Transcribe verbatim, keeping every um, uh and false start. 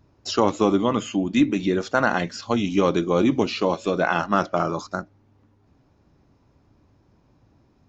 شاهزادگان سعودی به گرفتن عکس‌های یادگاری با شاهزاده احمد پرداختند.